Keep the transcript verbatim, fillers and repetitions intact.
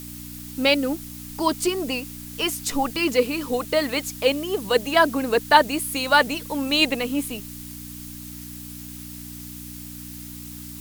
ਮੈਨੂੰ ਕੋਚੀਨ ਦੇ ਇਸ ਛੋਟੇ ਜਿਹੇ ਹੋਟਲ ਵਿੱਚ ਇੰਨੀ ਵਧੀਆ ਗੁਣਵੱਤਾ ਦੀ ਸੇਵਾ ਦੀ ਉਮੀਦ ਨਹੀਂ ਸੀ!